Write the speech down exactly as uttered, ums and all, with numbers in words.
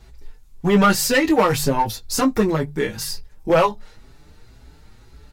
We must say to ourselves something like this: well,